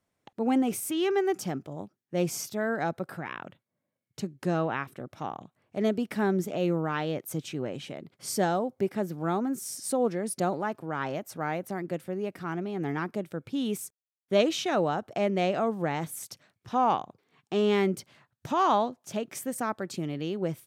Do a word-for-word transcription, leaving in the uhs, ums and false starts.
But when they see him in the temple, they stir up a crowd to go after Paul, and it becomes a riot situation. So, because Roman soldiers don't like riots, riots aren't good for the economy and they're not good for peace, they show up and they arrest Paul. And Paul takes this opportunity with